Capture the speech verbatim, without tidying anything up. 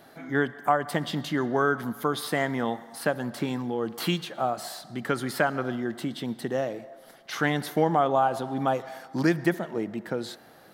your, our attention to your word from First Samuel seventeen, Lord. Teach us, because we sat under your teaching today. Transform our lives that we might live differently, because